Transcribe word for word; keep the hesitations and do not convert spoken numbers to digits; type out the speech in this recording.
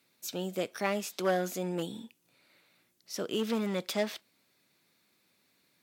me that Christ dwells in me. So even in the tough